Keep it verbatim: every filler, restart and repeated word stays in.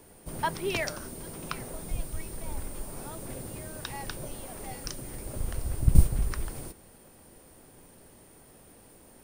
Up here.